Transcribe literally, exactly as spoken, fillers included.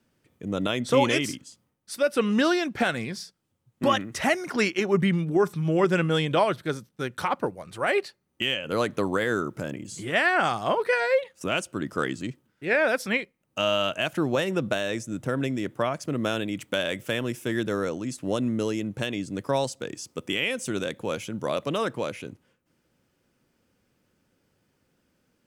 in the nineteen eighties. So, so that's a million pennies, but mm-hmm. technically it would be worth more than a million dollars because it's the copper ones, right? Yeah, they're like the rarer pennies. Yeah, okay. So that's pretty crazy. Yeah, that's neat. Uh, after weighing the bags and determining the approximate amount in each bag, family figured there were at least one million pennies in the crawl space. But the answer to that question brought up another question.